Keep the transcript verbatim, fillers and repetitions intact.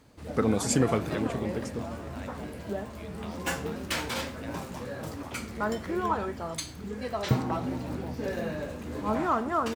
Pero no sé si me faltaría mucho contexto. 왜? 나는 클로가 여기 있잖아. 여기에다가 좀 많은 거. 아니야 아니야 아니야.